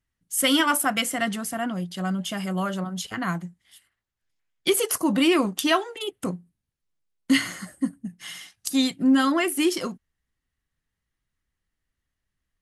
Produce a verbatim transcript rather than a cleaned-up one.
sem ela saber se era dia ou se era noite. Ela não tinha relógio, ela não tinha nada. E se descobriu que é um mito, que não existe.